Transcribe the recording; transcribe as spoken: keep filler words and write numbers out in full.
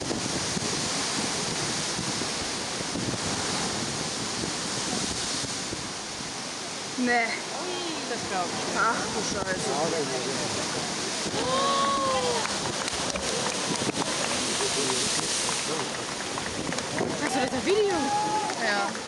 Nee. Das glaube ich. Ach du Scheiße. Hast du das ein Video? Ja.